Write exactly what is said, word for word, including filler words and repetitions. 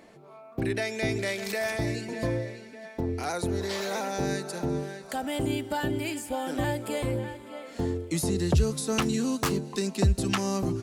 Dang dang dang dang. Ask me the lighter. Come and leap on this one again. You see the joke's on you, keep thinking tomorrow.